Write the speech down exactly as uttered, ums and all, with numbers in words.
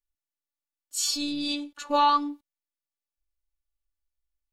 起床